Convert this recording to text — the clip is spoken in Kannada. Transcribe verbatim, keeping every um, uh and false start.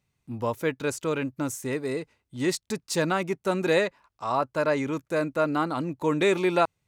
ಬಫೆಟ್ ರೆಸ್ಟೋರೆಂಟ್ನ ಸೇವೆ ಎಷ್ಟ್ ಚೆನ್ನಾಗಿತ್ತಂದ್ರೆ ಆ ಥರ ಇರುತ್ತೆ ಅಂತ ನಾನ್ ಅನ್ಕೊಂಡೇ ಇರ್ಲಿಲ್ಲ.